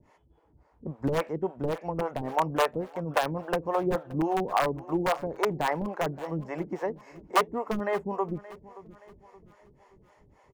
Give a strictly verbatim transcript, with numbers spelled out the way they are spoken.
Blake এইটো Blake model diamond Blake হয় কিন্তু ডায়মণ্ড ব্লেক হলো ইয়াত ব্লু আৰু ব্লু আছে এই ডায়মণ্ড কাৰ্ড যোনটো জিলিকিছে এইটোৰ কাৰণে এই ফোনটো